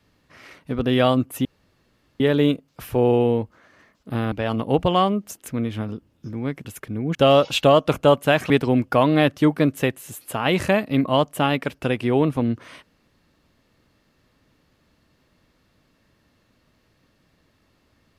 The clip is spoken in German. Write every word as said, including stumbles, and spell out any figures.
über den Jan Zieli von äh, Berner Oberland. Jetzt muss ich schnell schauen, das genug. Da steht doch tatsächlich darum gegangen, die Jugend setzt ein Zeichen im Anzeiger die Region vom